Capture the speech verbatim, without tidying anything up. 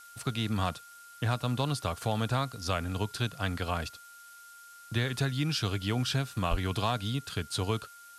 aufgegeben hat. Er hat am Donnerstagvormittag seinen Rücktritt eingereicht. Der italienische Regierungschef Mario Draghi tritt zurück.